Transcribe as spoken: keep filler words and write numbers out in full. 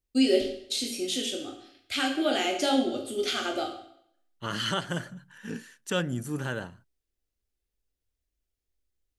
无语的事情是什么？他过来叫我租他的。啊，叫你租他的